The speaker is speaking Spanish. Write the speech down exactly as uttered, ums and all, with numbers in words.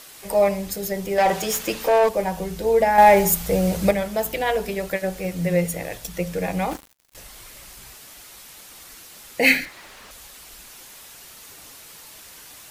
con su sentido artístico, con la cultura, este, bueno, más que nada lo que yo creo que debe ser arquitectura, ¿no?